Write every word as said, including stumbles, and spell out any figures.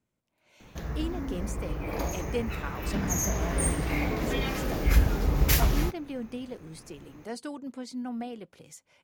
En af genstandene er den grav, som altså er og inden den blev en del af udstillingen, der stod den på sin normale plads.